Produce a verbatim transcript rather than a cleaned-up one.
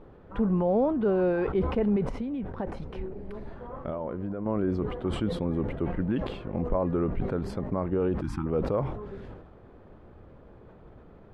tout le monde euh, et quelle médecine ils pratiquent? Alors évidemment, les hôpitaux sud sont des hôpitaux publics. On parle de l'hôpital Sainte-Marguerite et Salvatore.